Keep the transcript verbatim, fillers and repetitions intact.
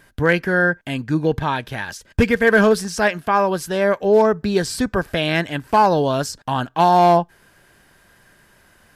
Breaker, and Google Podcasts. Pick your favorite hosting site and follow us there, or be a super fan and follow us on all